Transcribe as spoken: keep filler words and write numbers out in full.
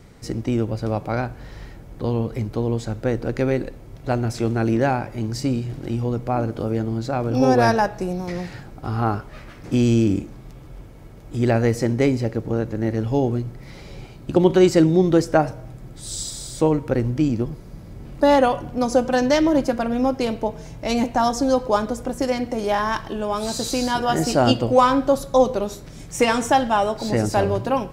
sentido se va a pagar todo, en todos los aspectos. Hay que ver la nacionalidad en sí, hijo de padre todavía no se sabe. No joven, era latino, ¿no? Ajá. Y, y la descendencia que puede tener el joven. Y como te dice, el mundo está sorprendido. Pero nos sorprendemos, Richard, pero al mismo tiempo, en Estados Unidos, ¿cuántos presidentes ya lo han asesinado así? Exacto. Y cuántos otros se han salvado como se, se salvó Trump.